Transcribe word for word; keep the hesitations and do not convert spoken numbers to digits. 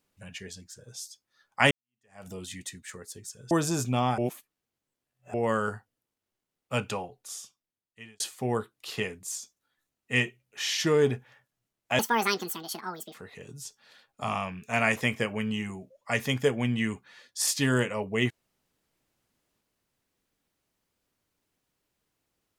adventures exist. I need to have those YouTube shorts exist. Wars is not for adults. It is for kids. It should, as far as I'm concerned, it should always be for kids. Um, and I think that when you, I think that when you steer it away